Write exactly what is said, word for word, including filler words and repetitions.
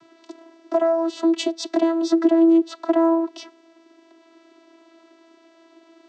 Бралась умчиться прямо за границу караоке.